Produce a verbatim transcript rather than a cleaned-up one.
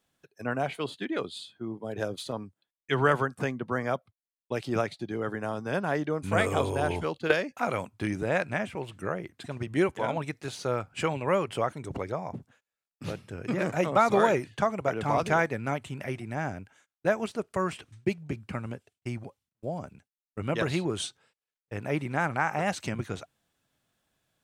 in our Nashville studios who might have some irreverent thing to bring up, like he likes to do every now and then. How you doing, Frank? No, how's Nashville today? I don't do that. Nashville's great. It's going to be beautiful. Yeah. I want to get this uh, show on the road so I can go play golf. But, uh, yeah. Hey, oh, by sorry. the way, talking about Tom Kite in nineteen eighty-nine, that was the first big, big tournament he w- won. Remember, yes. he was in eighty-nine, and I asked him because